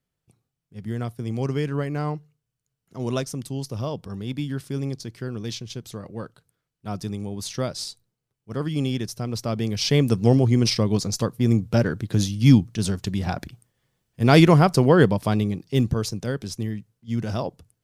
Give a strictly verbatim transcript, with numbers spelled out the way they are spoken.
Maybe you're not feeling motivated right now and would like some tools to help. Or maybe you're feeling insecure in relationships or at work, not dealing well with stress. Whatever you need, it's time to stop being ashamed of normal human struggles and start feeling better, because you deserve to be happy. And now you don't have to worry about finding an in-person therapist near you to help.